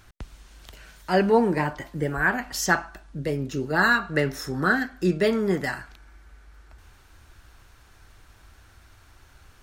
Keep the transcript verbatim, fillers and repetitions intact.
El bon gat de mar sap ben jugar, ben fumar i ben nedar.